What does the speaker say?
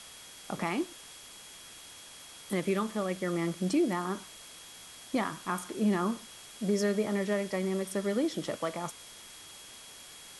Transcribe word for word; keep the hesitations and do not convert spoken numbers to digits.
Okay? And if you don't feel like your man can do that, yeah, ask, you know, these are the energetic dynamics of relationship. Like ask